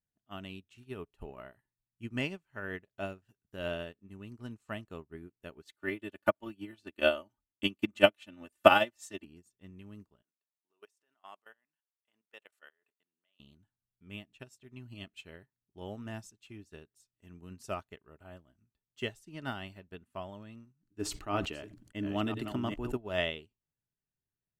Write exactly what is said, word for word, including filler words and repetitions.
on a geotour. You may have heard of the New England Franco route that was created a couple years ago in conjunction with five cities in New England: Lewiston, Auburn, and Biddeford in Maine, Manchester, New Hampshire, Lowell, Massachusetts, and Woonsocket, Rhode Island. Jesse and I had been following this project and wanted to come up with a way